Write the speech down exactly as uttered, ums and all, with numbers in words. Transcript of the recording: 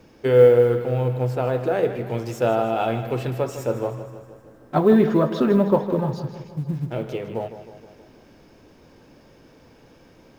Euh, qu'on qu'on s'arrête là et puis qu'on se dise ça à une prochaine fois si ça te va. Ah oui, oui, il faut absolument qu'on recommence. Ok, bon.